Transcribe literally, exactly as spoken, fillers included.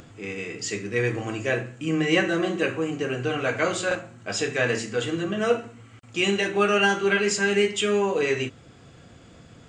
eh, se debe comunicar inmediatamente al juez interventor en la causa acerca de la situación del menor, quien de acuerdo a la naturaleza del hecho eh,